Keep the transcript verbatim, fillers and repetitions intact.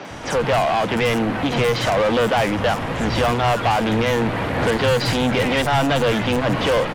撤掉，然后就变一些小的热带鱼这样。只希望它把里面整修的新一点，因为它那个已经很旧了。